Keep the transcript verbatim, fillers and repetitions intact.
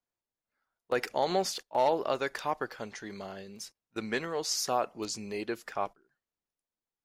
Like almost all other Copper Country mines, the mineral sought was native copper.